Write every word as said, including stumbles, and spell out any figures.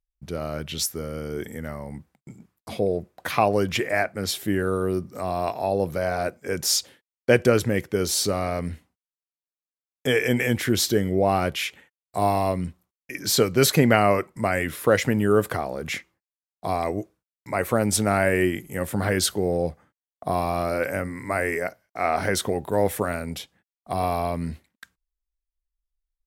uh, just the, you know, whole college atmosphere, uh, all of that. It's, that does make this um, an interesting watch. Um, so this came out my freshman year of college. Uh, my friends and I, you know, from high school, uh, and my uh, high school girlfriend, um,